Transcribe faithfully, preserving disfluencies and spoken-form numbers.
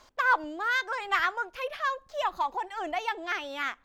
ต่ำมากเลยนะมึงใช้เท้าเกี่ยวของคนอื่นได้ยังไงอะ